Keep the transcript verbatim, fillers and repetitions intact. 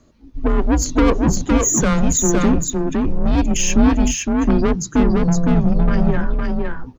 uburyo ubwisanzure n'iri shuri ryubatswe nyuma yaho